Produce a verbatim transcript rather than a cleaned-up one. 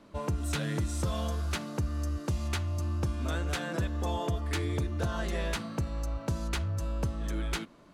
Цей сон мене не покидає.